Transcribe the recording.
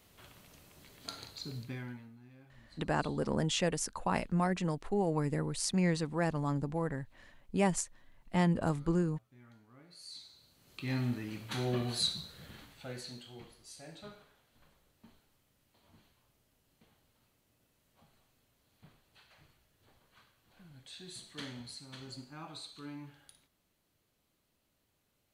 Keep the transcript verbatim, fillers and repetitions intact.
About a little and showed us a quiet marginal pool where there were smears of red along the border. Yes, and of blue. Again, the balls facing towards the center. Two springs, so there's an outer spring